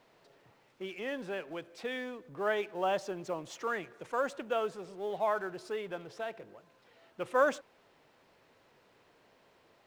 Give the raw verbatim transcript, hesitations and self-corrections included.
He ends it with two great lessons on strength. The first of those is a little harder to see than the second one. The first